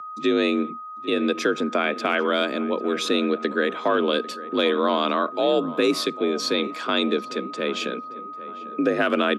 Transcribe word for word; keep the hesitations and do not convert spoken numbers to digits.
doing in the church in Thyatira and what we're seeing with the great harlot later on are all basically the same kind of temptation. They have an